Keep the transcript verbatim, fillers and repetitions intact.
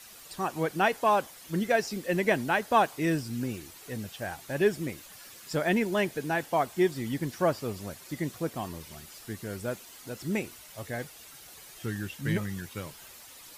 time, what Nightbot, when you guys see, and again, Nightbot is me in the chat. That is me. So any link that Nightbot gives you, you can trust those links. You can click on those links because that, that's me, okay? So you're spamming no, yourself.